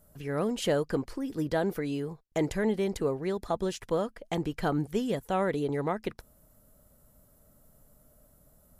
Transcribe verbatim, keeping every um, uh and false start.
your own show completely done for you and turn it into a real published book and become the authority in your marketplace.